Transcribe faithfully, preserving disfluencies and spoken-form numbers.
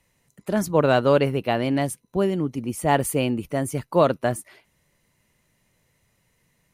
Transbordadores de cadenas pueden utilizarse en distancias cortas,